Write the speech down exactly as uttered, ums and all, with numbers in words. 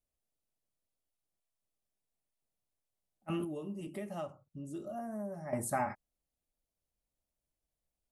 Ăn uống thì kết hợp giữa hải sản